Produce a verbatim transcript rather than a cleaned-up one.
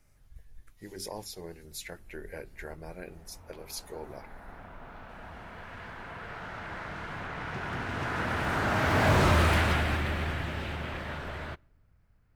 He was also an instructor at Dramaten's Ella Scola.